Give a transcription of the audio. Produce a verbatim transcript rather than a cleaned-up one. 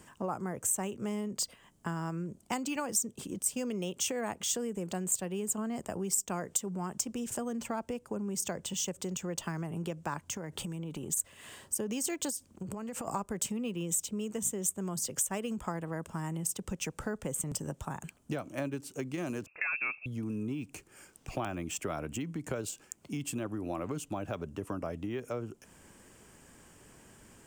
a lot more excitement. Um, and, you know, it's it's human nature, actually. They've done studies on it, that we start to want to be philanthropic when we start to shift into retirement and give back to our communities. So these are just wonderful opportunities. To me, this is the most exciting part of our plan, is to put your purpose into the plan. Yeah, and it's, again, it's a unique planning strategy, because each and every one of us might have a different idea of